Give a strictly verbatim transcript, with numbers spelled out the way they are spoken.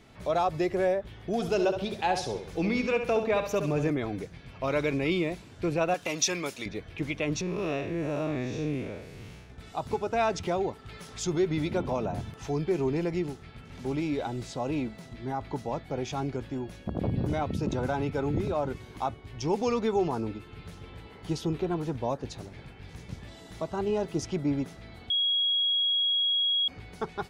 और आप देख रहे हैं who is the lucky asshole. उम्मीद रखता हूँ कि आप सब मजे में होंगे, और अगर नहीं है तो ज्यादा टेंशन मत लीजिए, क्योंकि टेंशन आपको पता है आज क्या हुआ? सुबह बीवी का कॉल आया, फोन पे रोने लगी वो, बोली आई एम सॉरी, मैं आपको बहुत परेशान करती हूँ, मैं आपसे झगड़ा नहीं करूँगी और आप जो बोलोगे वो मानूंगी। ये सुन के ना मुझे बहुत अच्छा लगा। पता नहीं यार किसकी बीवी